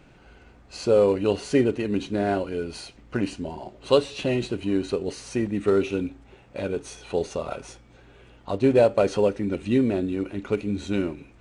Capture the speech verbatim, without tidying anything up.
So you'll see that the image now is pretty small. So let's change the view so that we'll see the version at its full size. I'll do that by selecting the View menu and clicking Zoom.